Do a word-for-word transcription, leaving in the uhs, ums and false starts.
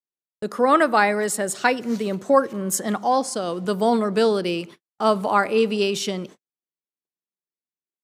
The coronavirus has heightened the importance and also the vulnerability of our aviation